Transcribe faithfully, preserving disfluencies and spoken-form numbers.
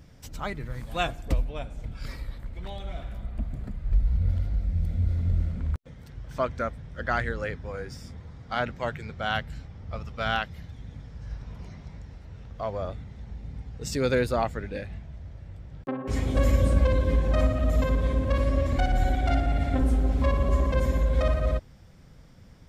Excited right now. Bless, bro, bless. Come on up. Fucked up. I got here late, boys. I had to park in the back of the back. Oh well. Let's see what there is to offer today.